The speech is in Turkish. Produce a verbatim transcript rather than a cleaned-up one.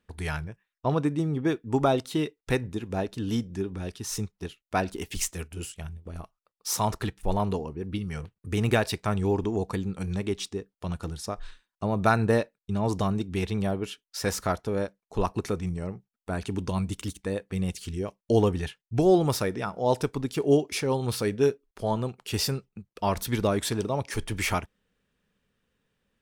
yani. Ama dediğim gibi bu belki pad'dir, belki lead'dir, belki synth'tir, belki F X'tir düz yani bayağı sound clip falan da olabilir bilmiyorum. Beni gerçekten yordu, vokalinin önüne geçti bana kalırsa. Ama ben de inanılmaz dandik Behringer bir ses kartı ve kulaklıkla dinliyorum. Belki bu dandiklik de beni etkiliyor olabilir. Bu olmasaydı yani o altyapıdaki o şey olmasaydı puanım kesin artı bir daha yükselirdi ama kötü bir şarkı.